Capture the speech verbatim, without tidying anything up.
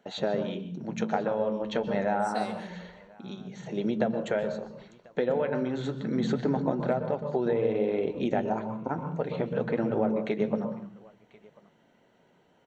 allá hay mucho calor, mucha humedad y se limita mucho a eso. Pero bueno, en mis, mis últimos contratos pude ir a Alaska, por ejemplo, que era un lugar que quería conocer.